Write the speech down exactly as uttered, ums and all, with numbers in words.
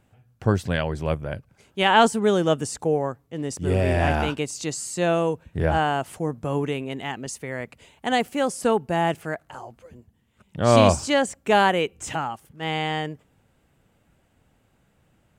personally, I always love that. Yeah, I also really love the score in this movie. Yeah. I think it's just so yeah. uh, foreboding and atmospheric. And I feel so bad for Albrin. Oh. She's just got it tough, man.